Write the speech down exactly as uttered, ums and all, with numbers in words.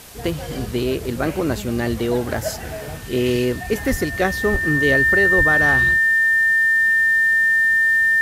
Del Banco Nacional de Obras. Eh, este es el caso de Alfredo Vara